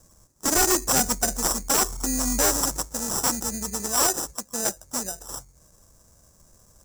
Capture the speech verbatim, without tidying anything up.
Ha realitzat i participat en nombroses exposicions individuals i col·lectives.